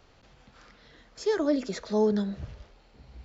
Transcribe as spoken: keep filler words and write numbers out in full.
все ролики с клоуном